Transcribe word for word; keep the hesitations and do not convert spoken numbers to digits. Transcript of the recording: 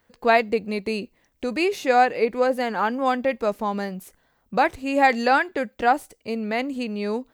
quiet dignity. To be sure, it was an unwanted performance, but he had learned to trust in men he knew